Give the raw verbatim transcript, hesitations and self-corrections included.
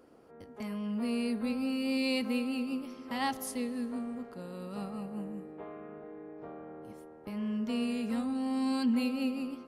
Then we really have to go. You've been the only